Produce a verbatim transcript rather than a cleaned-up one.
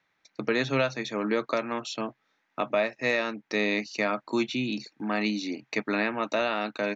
perdió su brazo y se volvió carnoso, aparece ante Hyakuji y Mariji, que planean matar a